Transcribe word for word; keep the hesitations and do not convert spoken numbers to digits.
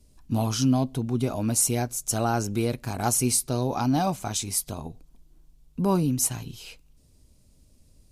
Možno tu bude o mesiac celá zbierka rasistov a neofašistov. Bojím sa ich.